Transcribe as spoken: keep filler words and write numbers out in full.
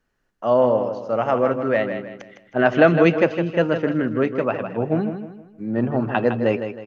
اه الصراحة برضو يعني، انا افلام بويكا في كذا فيلم البويكا بحبهم، منهم حاجات زي